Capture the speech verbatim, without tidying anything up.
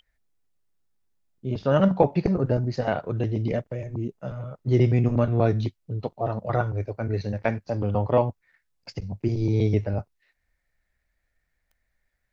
Iya, soalnya kan kopi kan udah bisa udah jadi apa ya di, eh, jadi minuman wajib untuk orang-orang gitu kan biasanya kan sambil nongkrong pasti kopi gitu loh.